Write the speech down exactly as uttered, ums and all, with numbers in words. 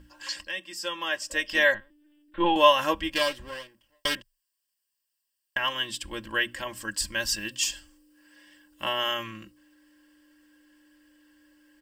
Thank you so much. Take care. Cool. Well, I hope you guys were encouraged, challenged with Ray Comfort's message. Um,